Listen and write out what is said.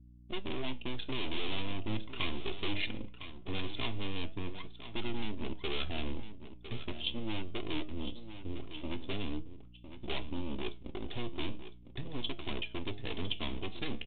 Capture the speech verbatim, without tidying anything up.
Overacting slowly along this conversation, and I saw her make this little movement with her hand, as if she were very amused in what she was saying. Wahoo listened intently, and was obliged with his head in stronger sync.